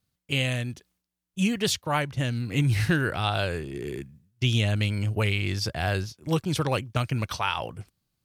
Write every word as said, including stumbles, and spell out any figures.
And you described him in your uh, DMing ways as looking sort of like Duncan MacLeod.